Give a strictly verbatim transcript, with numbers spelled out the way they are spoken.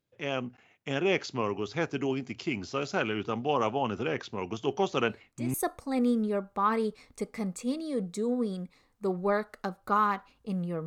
en, en räksmörgås hette då inte king size heller utan bara vanligt räksmörgås. Då kostade den... Disciplining your body to continue doing the work of God in your